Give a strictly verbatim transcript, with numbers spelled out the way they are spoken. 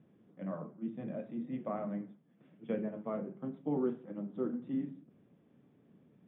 in our recent S E C filings, which identify the principal risks and uncertainties